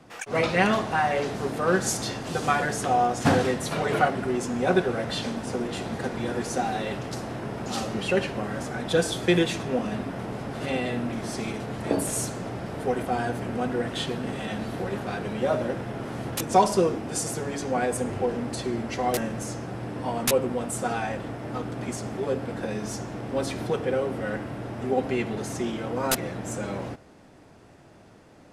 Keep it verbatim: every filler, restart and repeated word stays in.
Right now, I reversed the miter saw so that it's forty-five degrees in the other direction so that you can cut the other side of your stretcher bars. I just finished one, and you see it's forty-five in one direction and forty-five in the other. It's also, this is the reason why it's important to draw lines on more than one side of the piece of wood, because once you flip it over, you won't be able to see your line again. So